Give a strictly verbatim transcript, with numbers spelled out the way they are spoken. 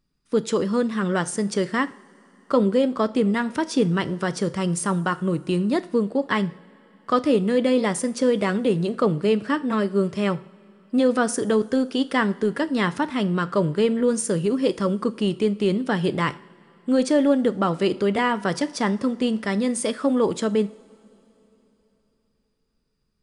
vượt trội hơn hàng loạt sân chơi khác. Cổng game có tiềm năng phát triển mạnh và trở thành sòng bạc nổi tiếng nhất Vương quốc Anh. Có thể nơi đây là sân chơi đáng để những cổng game khác noi gương theo. Nhờ vào sự đầu tư kỹ càng từ các nhà phát hành mà cổng game luôn sở hữu hệ thống cực kỳ tiên tiến và hiện đại. Người chơi luôn được bảo vệ tối đa và chắc chắn thông tin cá nhân sẽ không lộ cho bên